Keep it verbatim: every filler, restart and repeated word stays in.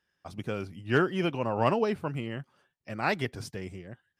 because you're either going to run away from here and I get to stay here,